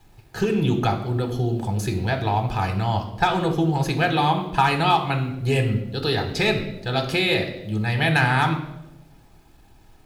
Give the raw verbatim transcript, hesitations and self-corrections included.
ขึ้นอยู่กับอุณหภูมิของสิ่งแวดล้อมภายนอกถ้าอุณหภูมิของสิ่งแวดล้อมภายนอกมันเย็นยกตัวอย่างเช่นจระเข้อยู่ในแม่น้ำ